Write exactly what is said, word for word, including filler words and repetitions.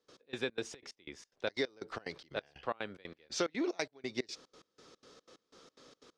is in the sixties. That's, I get a little cranky, man. That's prime Vin Giss. So you like when he gets